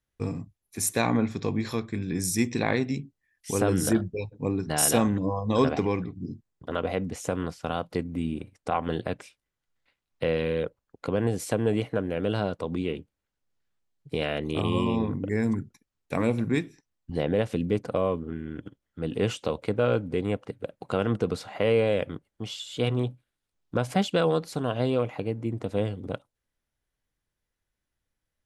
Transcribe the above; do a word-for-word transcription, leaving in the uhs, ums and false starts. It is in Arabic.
آه. تستعمل في طبيخك ال- الزيت العادي ولا السمنة. الزبدة ولا لا لا، السمنة؟ آه، أنا انا قلت بحب برضو كده. انا بحب السمنة الصراحة، بتدي طعم الاكل. آه وكمان السمنة دي احنا بنعملها طبيعي، يعني ايه، آه جامد. تعملها في البيت؟ بنعملها في البيت. اه بن- من القشطة وكده الدنيا بتبقى، وكمان بتبقى صحية يعني، مش يعني ما فيهاش بقى مواد صناعية والحاجات دي، انت فاهم بقى.